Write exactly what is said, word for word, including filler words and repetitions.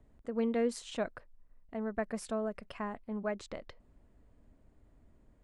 The windows shook, and Rebecca stole like a cat and wedged it.